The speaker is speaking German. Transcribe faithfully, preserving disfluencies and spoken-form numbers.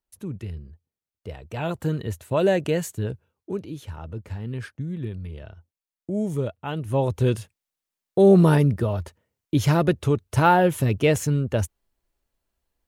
du denn? Der Garten ist voller Gäste und ich habe keine Stühle mehr. Uwe antwortet: Oh mein Gott, ich habe total vergessen, dass